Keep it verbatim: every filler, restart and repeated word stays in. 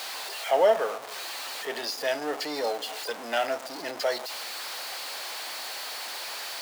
However, it is then revealed that none of the invitees